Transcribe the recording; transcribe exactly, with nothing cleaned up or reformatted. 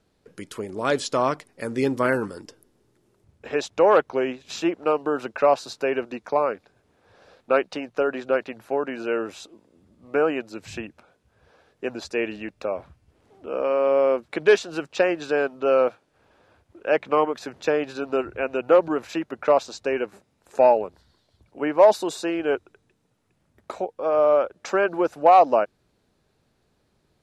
between livestock and the environment. Historically, sheep numbers across the state have declined. nineteen thirties, nineteen forties, there's millions of sheep in the state of Utah. Uh, conditions have changed and uh, economics have changed, and the and the number of sheep across the state have fallen. We've also seen a uh, trend with wildlife.